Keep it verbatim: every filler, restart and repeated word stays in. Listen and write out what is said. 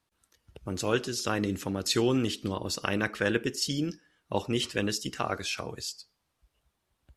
Man sollte seine Informationen nicht nur aus einer Quelle beziehen, auch nicht, wenn es die Tagesschau ist.